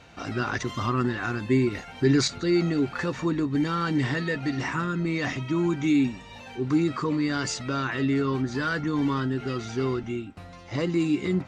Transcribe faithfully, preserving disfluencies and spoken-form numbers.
إذاعة الطهران العربية. فلسطين وكفو لبنان هلا بالحامي يا حدودي، وبيكم يا سباع اليوم زادوا ما نقص زودي. هلي انت